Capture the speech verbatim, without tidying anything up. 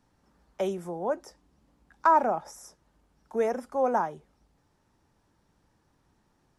Ei fod, aros, gwyrdd golau.